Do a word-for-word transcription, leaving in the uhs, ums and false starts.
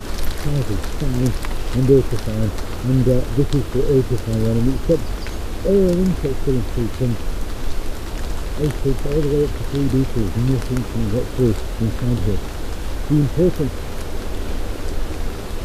private, fine, and ultra-fine, and uh, this is the ultra-fine one, and it's got all interesting treatment, eight all the way up to three litres, nothing can get through inside here. The important